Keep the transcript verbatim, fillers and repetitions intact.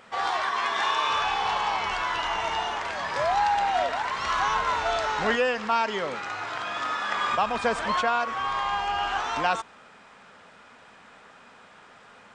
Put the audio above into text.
Muy bien, Mario. Vamos a escuchar las...